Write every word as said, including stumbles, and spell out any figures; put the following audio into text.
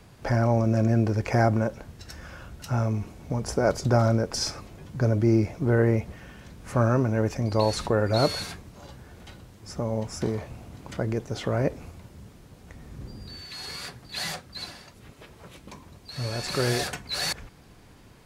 panel and then into the cabinet. Um, once that's done, it's going to be very firm and everything's all squared up. So we'll see if I get this right. Oh, that's great.